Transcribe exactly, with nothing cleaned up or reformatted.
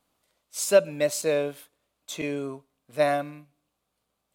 submissive to them.